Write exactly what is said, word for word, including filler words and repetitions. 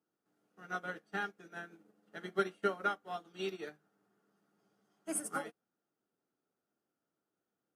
for another attempt, and then everybody showed up, all the media. This is right.